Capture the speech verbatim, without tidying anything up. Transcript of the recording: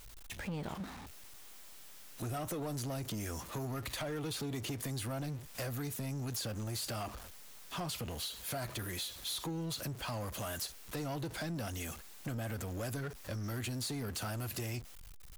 bring it on. Without the ones like you, who work tirelessly to keep things running, everything would suddenly stop. Hospitals, factories, schools, and power plants, they all depend on you. No matter the weather, emergency, or time of day,